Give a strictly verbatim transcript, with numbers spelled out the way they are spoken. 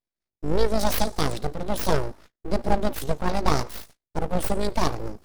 níveis aceitáveis de produção de produtos de qualidade para o consumo interno,